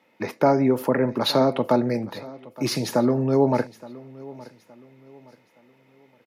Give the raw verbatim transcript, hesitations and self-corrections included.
El estadio fue reemplazada totalmente y se instaló un nuevo marcador.